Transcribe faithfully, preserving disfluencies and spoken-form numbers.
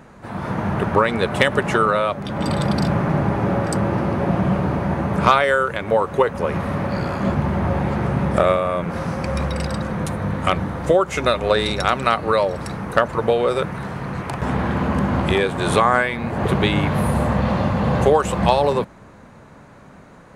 to bring the temperature up higher and more quickly. Um, unfortunately, I'm not real comfortable with it. It is designed to be force all of the